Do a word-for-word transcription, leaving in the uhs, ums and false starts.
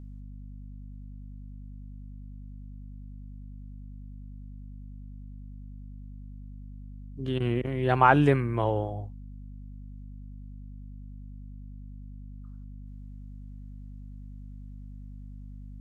ي- يا معلم هو.